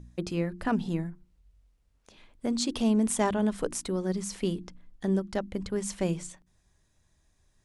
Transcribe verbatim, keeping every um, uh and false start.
My dear, come here." Then she came and sat on a footstool at his feet and looked up into his face.